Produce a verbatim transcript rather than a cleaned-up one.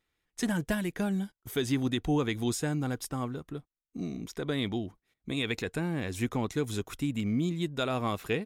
Tu sais, dans le temps à l'école, là, vous faisiez vos dépôts avec vos scènes dans la petite enveloppe. Là. Hum, c'était bien beau. Mais avec le temps, ce vieux compte-là vous a coûté des milliers de dollars en frais,